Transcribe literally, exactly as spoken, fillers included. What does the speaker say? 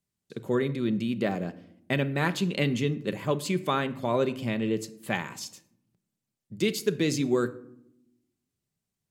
according to Indeed data, and a matching engine that helps you find quality candidates fast. Ditch the busy work